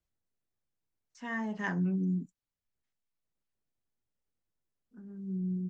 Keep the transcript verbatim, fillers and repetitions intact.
ใช่ค่ะอืมอืม